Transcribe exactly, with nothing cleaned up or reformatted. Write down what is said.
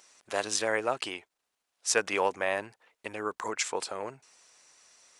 "That is very lucky," said the old man in a reproachful tone.